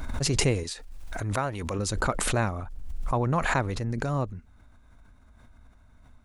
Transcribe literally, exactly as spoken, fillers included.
As it is, and valuable as a cut flower, I will not have it in the garden.